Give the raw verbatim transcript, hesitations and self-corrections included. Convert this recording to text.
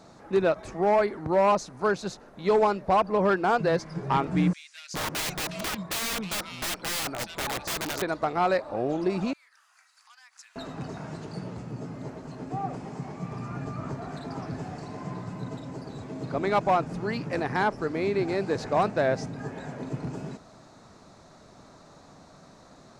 nila Troy Ross versus Johan Pablo Hernandez. Ang bibida sa ng tanghali, only here. Coming up on three and a half remaining in this contest.